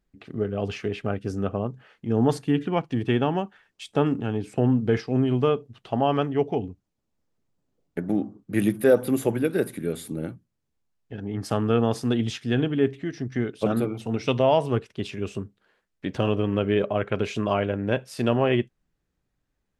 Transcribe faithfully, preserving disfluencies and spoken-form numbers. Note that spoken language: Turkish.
böyle alışveriş merkezinde falan. İnanılmaz keyifli bir aktiviteydi ama cidden yani son beş on yılda tamamen yok oldu. E bu birlikte yaptığımız hobileri de etkiliyor aslında ya. Yani insanların aslında ilişkilerini bile etkiliyor çünkü Tabii sen tabii. sonuçta daha az vakit geçiriyorsun. Bir tanıdığınla, bir arkadaşınla, ailenle. Sinemaya